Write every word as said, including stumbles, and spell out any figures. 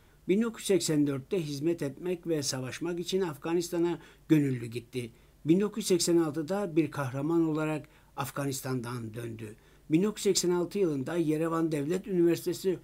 bin dokuz yüz seksen dörtte hizmet etmek ve savaşmak için Afganistan'a gönüllü gitti. bin dokuz yüz seksen altıda bir kahraman olarak Afganistan'dan döndü. bin dokuz yüz seksen altı yılında Yerevan Devlet Üniversitesi